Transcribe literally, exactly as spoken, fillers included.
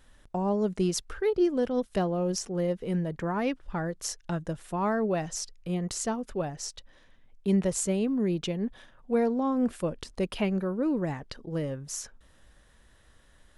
All of these pretty little fellows live in the dry parts of the far west and southwest, in the same region where Longfoot the kangaroo rat lives.